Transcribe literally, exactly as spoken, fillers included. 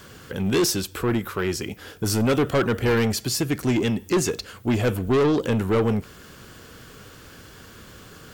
And this is pretty crazy. This is another partner pairing specifically in Izzet. We have Will and Rowan.